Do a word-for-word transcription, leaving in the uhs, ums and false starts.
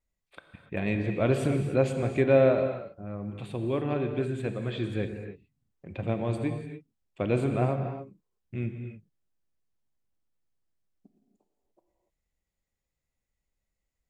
يعني تبقى رسم رسمه كده، آه، متصورها للبيزنس هيبقى ماشي ازاي. انت فاهم قصدي؟ فلازم اهم. مم.